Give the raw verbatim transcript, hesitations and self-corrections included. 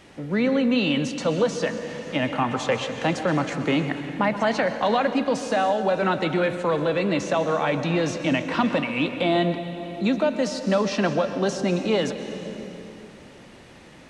really means to listen in a conversation. Thanks very much for being here. My pleasure. A lot of people sell, whether or not they do it for a living, they sell their ideas in a company, and you've got this notion of what listening is.